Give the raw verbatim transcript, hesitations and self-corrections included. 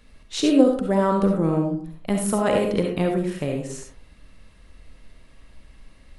She looked round the room and saw it in every face.